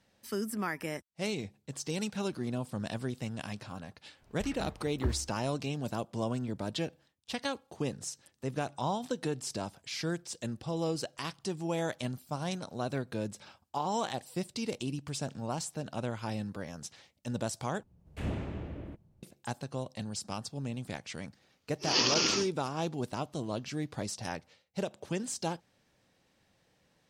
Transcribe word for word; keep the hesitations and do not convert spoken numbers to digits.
Foods Market. Hey, it's Danny Pellegrino from Everything Iconic. Ready to upgrade your style game without blowing your budget? Check out Quince. They've got all the good stuff, shirts and polos, activewear, and fine leather goods, all at fifty to eighty percent less than other high-end brands. And the best part? Ethical and responsible manufacturing. Get that luxury vibe without the luxury price tag. Hit up quince dot com.